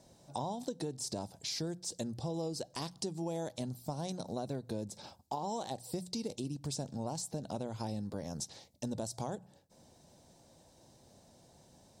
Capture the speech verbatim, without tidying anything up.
All the good stuff, shirts and polos, activewear, and fine leather goods, all at fifty to eighty percent less than other high-end brands. And the best part?